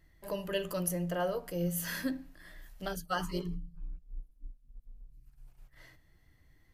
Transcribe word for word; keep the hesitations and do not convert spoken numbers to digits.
Compré el concentrado, que es más fácil.